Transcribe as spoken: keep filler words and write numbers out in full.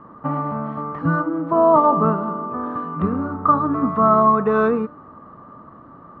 thương vô bờ đưa con vào đời.